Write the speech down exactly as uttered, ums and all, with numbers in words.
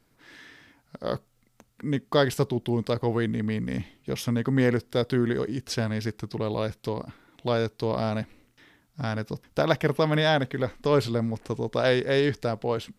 niin kaikista tutuin tai kovin nimi, niin jos se niin miellyttää tyyli itseään, niin sitten tulee laitettua, laitettua ääni. ääni tot. Tällä kertaa meni ääni kyllä toiselle, mutta tota, ei, ei yhtään pois.